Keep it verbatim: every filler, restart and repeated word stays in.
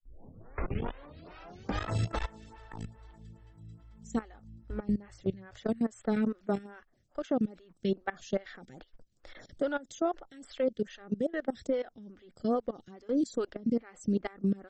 سلام، من نسرین افشار هستم و خوش آمدید به این بخش خبری. دونالد ترامپ عصر دوشنبه به وقت آمریکا با ادای سوگند رسمی در مراسم